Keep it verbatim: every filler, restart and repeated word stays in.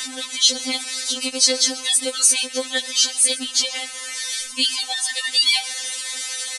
है क्योंकि पिछले छत्तीस दिनों से इंटरनेट से नीचे है।